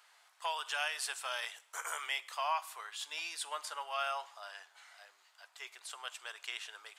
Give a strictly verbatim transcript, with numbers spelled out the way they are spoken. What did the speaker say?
Apologize if I may cough or sneeze once in a while. I, I'm, I've taken so much medication to make